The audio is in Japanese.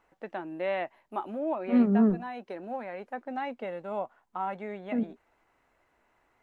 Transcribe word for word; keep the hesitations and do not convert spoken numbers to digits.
ってたんで、まあ、もうやりたくないけど、うんうん、もうやりたくないけれど、ああいうや、うん